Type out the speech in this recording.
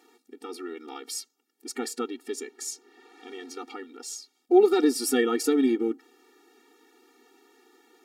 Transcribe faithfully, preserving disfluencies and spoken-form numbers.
It does ruin lives. This guy studied physics, and he ended up homeless. All of that is to say, like so many people,